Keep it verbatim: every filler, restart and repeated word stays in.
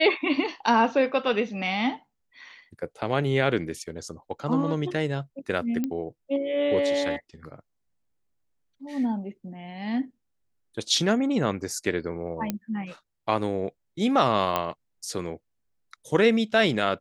ああ、そういうことですね。なんかたまにあるんですよね。その他のもああ、そうの見たいなってなって、ですね。こう、放置したりっええ、ていうのが。そうなんですね。じゃ、ちなみになんですけれどはも、いはい。あの、今、その、これ見たいなっ